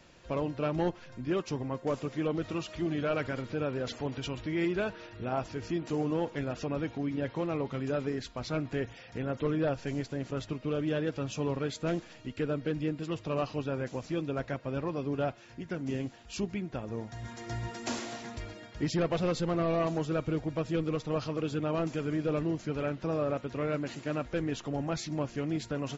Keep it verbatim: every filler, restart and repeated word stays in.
para un tramo de ocho coma cuatro kilómetros que unirá la carretera de Aspontes-Ortigueira, la A C ciento uno en la zona de Cuiña con la localidad de Espasante. En la actualidad, en esta infraestructura viaria tan solo restan y quedan pendientes los trabajos de adecuación de la capa de rodadura y también su pintado. Y si la pasada semana hablábamos de la preocupación de los trabajadores de Navantia debido al anuncio de la entrada de la petrolera mexicana Pemex como máximo accionista en los